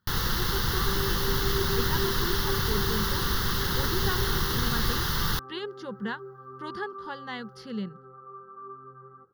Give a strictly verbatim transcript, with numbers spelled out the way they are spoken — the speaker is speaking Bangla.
একানব্বই সাল পর্যন্ত অধিকাংশ সিনেমাতেই প্রেম চোপড়া প্রধান খলনায়ক ছিলেন।